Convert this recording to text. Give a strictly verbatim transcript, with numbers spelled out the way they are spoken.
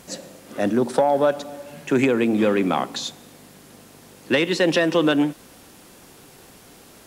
and look forward to hearing your remarks. Ladies and gentlemen,